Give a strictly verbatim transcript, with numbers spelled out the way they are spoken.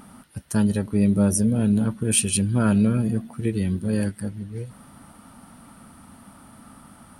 Atangira guhimbaza Imana akoresheje impano yo kuririmba yagabiwe.